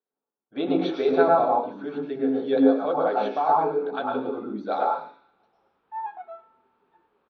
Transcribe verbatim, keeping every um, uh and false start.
Wenig später bauten die Flüchtlinge hier erfolgreich Spargel und andere Gemüse an.